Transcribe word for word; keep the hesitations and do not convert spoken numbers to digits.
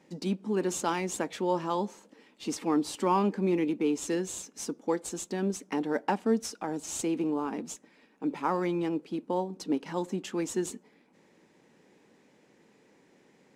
to depoliticize sexual health. She's formed strong community bases, support systems, and her efforts are saving lives, empowering young people to make healthy choices